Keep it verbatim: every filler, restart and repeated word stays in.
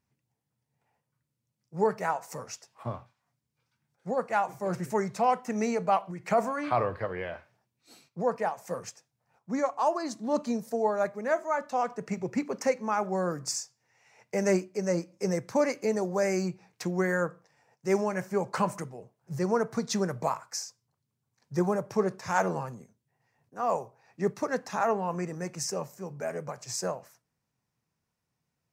Work out first. Huh. Work out first. Before you talk to me about recovery. How to recover, yeah. Work out first. We are always looking for, like whenever I talk to people, people take my words and they, and they, and they put it in a way to where they want to feel comfortable. They want to put you in a box. They want to put a title on you. No, you're putting a title on me to make yourself feel better about yourself.